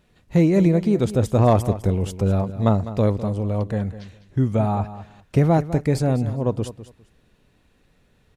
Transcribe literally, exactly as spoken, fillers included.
Hei Elina, kiitos tästä haastattelusta ja mä toivotan sulle oikein hyvää kevättä, kesän odotusta.